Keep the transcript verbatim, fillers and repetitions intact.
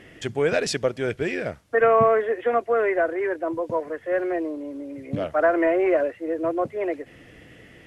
¿Se puede dar ese partido de despedida? Pero yo, yo no puedo ir a River tampoco a ofrecerme ni, ni, ni, claro. ni pararme ahí a decir, no, no tiene que ser.